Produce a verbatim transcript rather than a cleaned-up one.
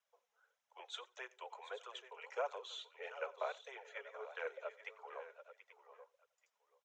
Consulte documentos publicados en la parte inferior del artículo.